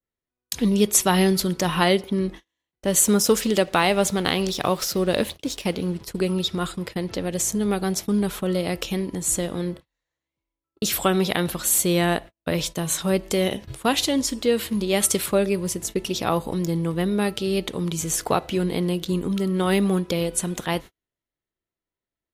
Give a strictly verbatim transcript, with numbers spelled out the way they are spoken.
wenn wir zwei uns unterhalten, da ist immer so viel dabei, was man eigentlich auch so der Öffentlichkeit irgendwie zugänglich machen könnte, weil das sind immer ganz wundervolle Erkenntnisse und ich freue mich einfach sehr, euch das heute vorstellen zu dürfen. Die erste Folge, wo es jetzt wirklich auch um den November geht, um diese Skorpion-Energien, um den Neumond, der jetzt am